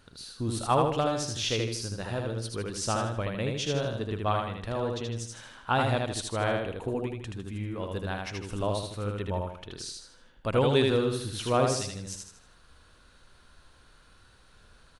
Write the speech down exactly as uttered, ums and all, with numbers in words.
whose outlines and shapes in the heavens were designed by nature and the divine intelligence, I have described according to the view of the natural philosopher Democritus, but only those whose rising